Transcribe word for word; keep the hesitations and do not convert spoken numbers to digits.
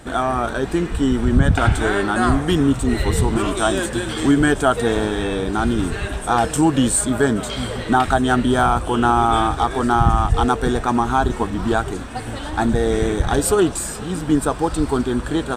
Uh, I think uh, we met at uh, Nani. We've been meeting for so many times. We met at uh, Nani uh, through this event. Na akaniambia akona akona anapeleka mahari kwa bibi yake. And uh, I saw it. He's been supporting content creators.